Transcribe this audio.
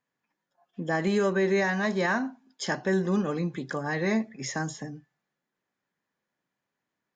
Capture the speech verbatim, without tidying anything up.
Dario bere anaia txapeldun olinpikoa ere izan zen.